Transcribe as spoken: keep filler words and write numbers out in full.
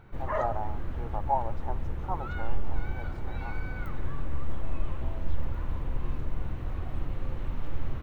I thought I gave up all attempts at commentary and head straight on.